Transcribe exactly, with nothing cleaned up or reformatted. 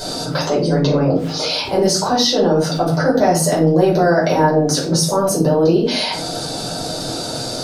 that you're doing. And this question of, of purpose and labor and responsibility